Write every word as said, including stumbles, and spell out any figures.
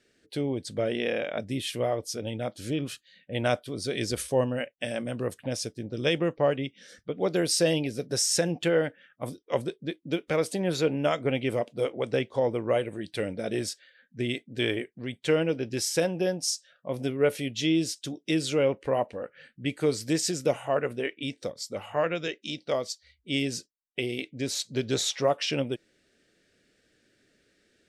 two. It's by uh, Adi Schwartz and Einat Wilf. Einat was, is a former uh, member of Knesset in the Labour Party. But what they're saying is that the center of, of the, the, the Palestinians are not going to give up the, what they call the right of return. That is the, the return of the descendants of the refugees to Israel proper, because this is the heart of their ethos. The heart of their ethos is a this the destruction of the